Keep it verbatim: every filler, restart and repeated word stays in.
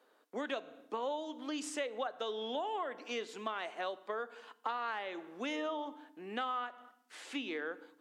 We're to boldly say what? The Lord is my helper. I will not fear.